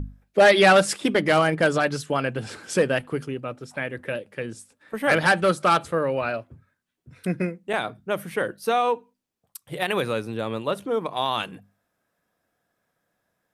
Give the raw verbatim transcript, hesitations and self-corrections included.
But yeah, let's keep it going because I just wanted to say that quickly about the Snyder Cut because sure. I've had those thoughts for a while. Yeah, no, for sure. So anyways, ladies and gentlemen, let's move on.